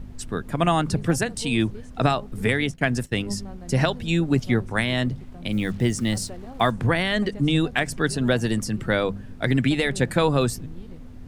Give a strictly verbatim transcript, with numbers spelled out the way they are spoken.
We're coming on to present to you about various kinds of things to help you with your brand and your business. Our brand new experts in residence and pro are going to be there to co-host